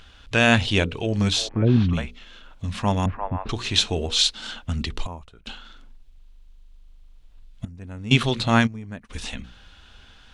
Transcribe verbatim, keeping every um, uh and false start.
There he had almost slain me, and from us took his horse and departed. And in an evil time we met with him,